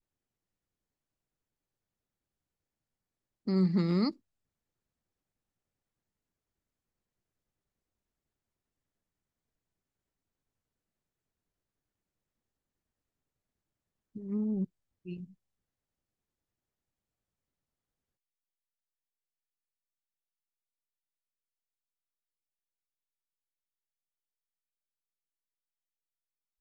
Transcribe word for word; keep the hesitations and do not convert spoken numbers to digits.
Uhum. Hum, sim.